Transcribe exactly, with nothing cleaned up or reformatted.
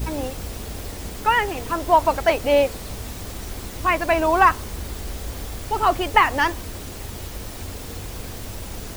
อันนี้ก็เห็นทำตัวปกติดีใครจะไปรู้ล่ะว่าเขาคิดแบบนั้น